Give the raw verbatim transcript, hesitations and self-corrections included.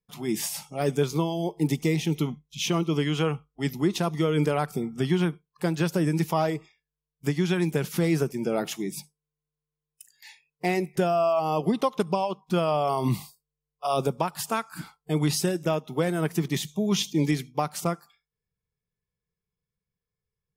with, right? There's no indication to show to the user with which app you're interacting. The user can just identify the user interface that interacts with. And uh, we talked about um, uh, the backstack, and we said that when an activity is pushed in this backstack,